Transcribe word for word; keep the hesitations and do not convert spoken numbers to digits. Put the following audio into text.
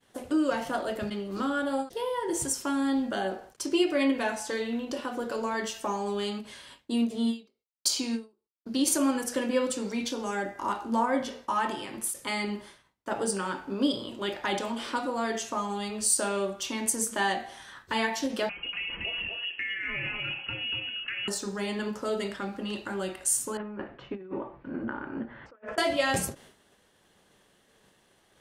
Like, ooh, I felt like a mini model. Yeah, this is fun, but to be a brand ambassador, you need to have like a large following. You need to be someone that's going to be able to reach a large, large audience, and that was not me. Like, I don't have a large following, so chances that I actually get this random clothing company are like slim to none. So I said yes.